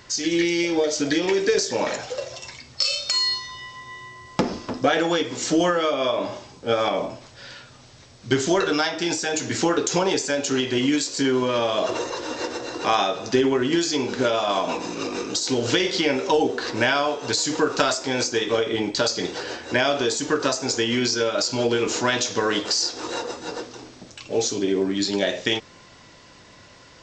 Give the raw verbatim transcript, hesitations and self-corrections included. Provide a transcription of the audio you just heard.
See what's the deal with this one. By the way, before uh, uh, before the nineteenth century, before the twentieth century, they used to uh, uh, they were using um, Slovakian oak. Now the Super Tuscans, they uh, in Tuscany. Now the Super Tuscans, they use uh, small little French barriques. Also, they were using, I think,